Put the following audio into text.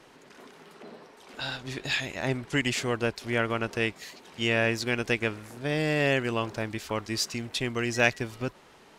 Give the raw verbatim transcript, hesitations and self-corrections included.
Uh, I'm pretty sure that we are gonna take... Yeah, it's gonna take a very long time before this steam chamber is active, but